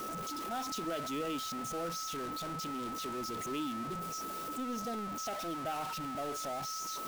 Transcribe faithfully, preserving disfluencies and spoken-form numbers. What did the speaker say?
After graduation, Forster continued to visit Reed. He was then settled back in Belfast,